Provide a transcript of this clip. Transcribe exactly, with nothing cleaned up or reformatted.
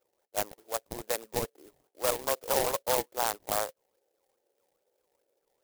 and what we then got, well, not all, all plants are